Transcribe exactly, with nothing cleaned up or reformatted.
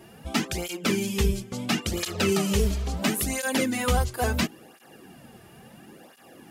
Baby, baby, mwenzio nimewaka.